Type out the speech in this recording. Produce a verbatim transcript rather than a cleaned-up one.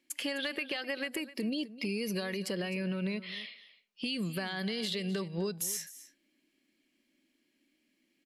खेल रहे थे, क्या कर रहे थे, इतनी तेज गाड़ी चलाई उन्होंने. He vanished in the woods.